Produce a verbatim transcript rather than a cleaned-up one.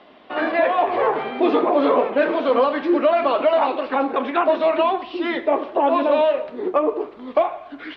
Pozor, pozor, hned pozor, hlavičku doleva, doleva, trošku. Kam, kam říkáte? Pozor, no, vši. Tam stát, pozor.